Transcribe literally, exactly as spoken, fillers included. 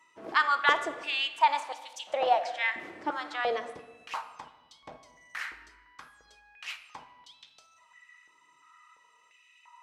I'm about to pay tennis for fifty-three extra. Come on, join us.